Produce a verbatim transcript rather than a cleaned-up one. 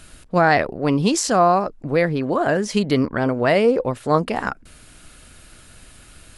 Why, when he saw where he was, he didn't run away or flunk out.